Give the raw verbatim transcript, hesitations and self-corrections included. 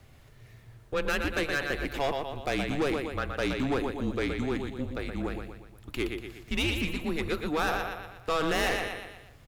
วันนั้นที่ไปงานแต่งพี่ท็อปไปด้วยมันไปด้วยกูไปด้วยกูไปด้วยโอเคทีนี้สิ่งที่กูเห็นก็คือว่าตอนแรก